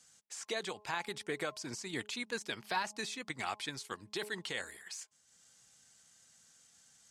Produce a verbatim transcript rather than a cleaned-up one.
Schedule package pickups and see your cheapest and fastest shipping options from different carriers.